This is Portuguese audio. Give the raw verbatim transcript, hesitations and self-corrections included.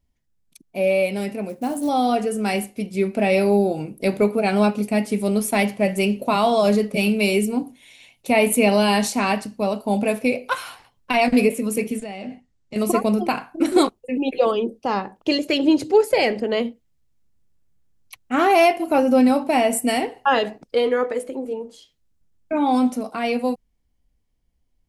É, não entra muito nas lojas, mas pediu para eu, eu procurar no aplicativo ou no site para dizer em qual loja tem mesmo. Que aí, se ela achar, tipo, ela compra. Eu fiquei, ah! Ai, amiga, se você quiser, eu não sei quanto tá. Milhões, tá? Porque eles têm vinte por cento, né? Ah, é por causa do Annual Pass, né? Ah, é, no Europass tem vinte. Pronto, aí eu vou